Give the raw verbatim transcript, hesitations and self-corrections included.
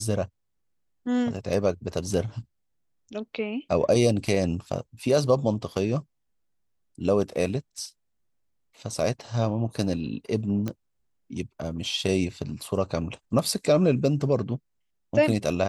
مبذرة، امم. هتتعبك بتبذيرها اوكي. او ايا كان. ففي اسباب منطقية لو اتقالت، فساعتها ممكن الابن يبقى مش شايف الصورة كاملة. نفس الكلام للبنت برضو، ممكن طيب. يتقال لها